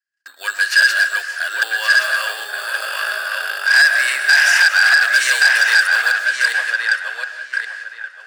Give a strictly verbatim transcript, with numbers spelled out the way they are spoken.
والمجال أنه وهذه أحسن عملية وطريقة